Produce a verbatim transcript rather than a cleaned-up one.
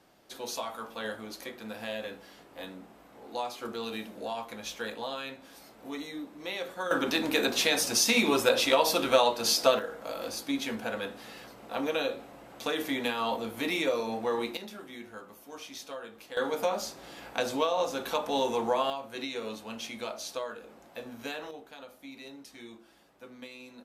school soccer player who was kicked in the head and, and lost her ability to walk in a straight line. What you may have heard but didn't get the chance to see was that she also developed a stutter, a speech impediment. I'm going to play for you now the video where we interviewed her before she started care with us, as well as a couple of the raw videos when she got started. And then we'll kind of feed into the main